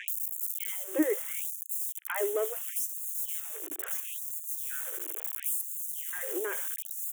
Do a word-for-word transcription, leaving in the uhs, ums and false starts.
Third, I love when you create art, not